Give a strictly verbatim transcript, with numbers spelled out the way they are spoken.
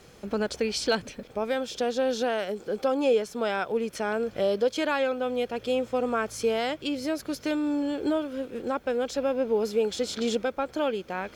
Ponad czterdzieści lat. Powiem szczerze, że to nie jest moja ulica. Docierają do mnie takie informacje i w związku z tym no, na pewno trzeba by było zwiększyć liczbę patroli, tak?